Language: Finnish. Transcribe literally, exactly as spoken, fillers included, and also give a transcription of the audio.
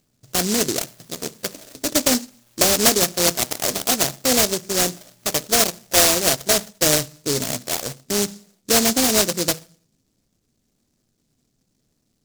on mediasta puhuttu. Nyt on mediasta joka päivä. Avaat television, katsot verkkoa, luet lehteä, siinä on käy. Niin, joo, mä sanon mieltä siitä